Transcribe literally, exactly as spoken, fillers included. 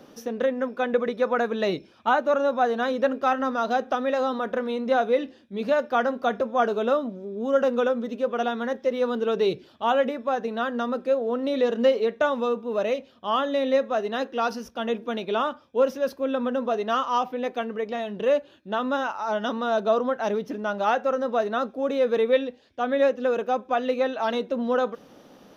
சென்று இன்னும் கண்டுபிடிக்கப்படவில்லை. அதை தொடர்ந்து பார்த்தீங்கன்னா இதன் காரணமாக தமிழகம் மற்றும் இந்தியாவில் மிக கடும் கட்டுப்பாடுகளும் ஊரடங்களும் விதிக்கப்படலாம் என தெரிய வந்துள்ளது. ஆல்ரெடி பார்த்தீங்கன்னா நமக்கு ஒன்னிலிருந்து எட்டாம் வகுப்பு வரை ஆன்லைன்லேயே பார்த்தீங்கன்னா கிளாஸஸ் கண்டக்ட் பண்ணிக்கலாம். ஒரு சில ஸ்கூலில் மட்டும் பார்த்தீங்கன்னா ஆஃப்லைனில் கண்டுபிடிக்கலாம் என்று நம்ம நம்ம கவர்மெண்ட் அறிவிச்சிருந்தாங்க. அதை தொடர்ந்து பார்த்தீங்கன்னா கூடிய விரைவில் தமிழகத்தில் இருக்க பள்ளிகள் அனைத்தும் மூட